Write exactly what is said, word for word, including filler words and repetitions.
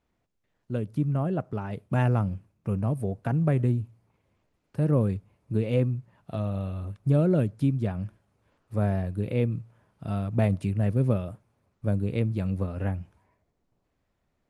Lời chim nói lặp lại ba lần, rồi nó vỗ cánh bay đi. Thế rồi người em uh, nhớ lời chim dặn, và người em uh, bàn chuyện này với vợ, và người em dặn vợ rằng: